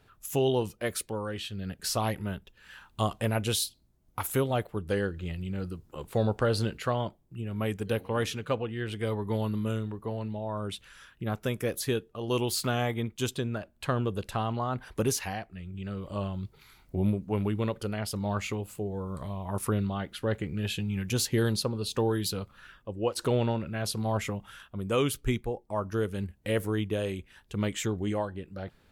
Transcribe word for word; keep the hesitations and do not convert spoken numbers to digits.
full of exploration and excitement. Uh, and I just, I feel like we're there again. You know, the uh, former President Trump, you know, made the declaration a couple of years ago, we're going to the moon, we're going Mars. You know, I think that's hit a little snag in just in that term of the timeline, but it's happening. You know, um, when, when we went up to NASA Marshall for uh, our friend Mike's recognition, you know, just hearing some of the stories of, of what's going on at NASA Marshall. I mean, those people are driven every day to make sure we are getting back.